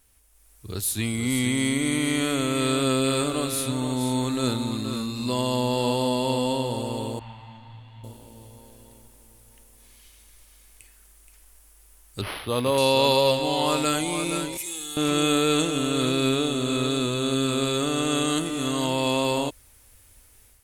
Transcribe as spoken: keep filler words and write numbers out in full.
وسيع رسول الله السلام عليك